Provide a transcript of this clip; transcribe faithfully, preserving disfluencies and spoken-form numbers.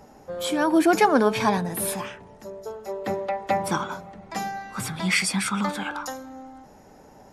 居然会说这么多漂亮的词啊！糟了，我怎么一时间说漏嘴了？